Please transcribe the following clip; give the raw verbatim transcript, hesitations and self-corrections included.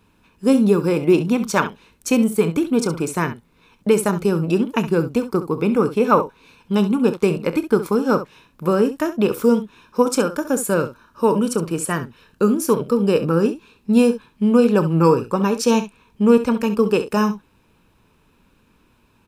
gây nhiều hệ lụy nghiêm trọng trên diện tích nuôi trồng thủy sản. Để giảm thiểu những ảnh hưởng tiêu cực của biến đổi khí hậu, ngành nông nghiệp tỉnh đã tích cực phối hợp với các địa phương hỗ trợ các cơ sở, hộ nuôi trồng thủy sản ứng dụng công nghệ mới như nuôi lồng nổi có mái che, nuôi thâm canh công nghệ cao,